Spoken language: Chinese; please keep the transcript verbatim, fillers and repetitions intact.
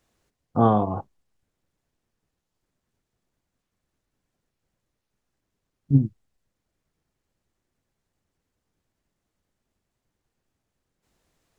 啊，嗯